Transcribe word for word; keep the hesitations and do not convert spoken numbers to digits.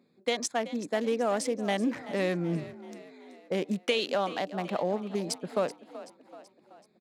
den strategi, der ligger også en anden øhm, øh, idé om, at man kan overbevise befolkningen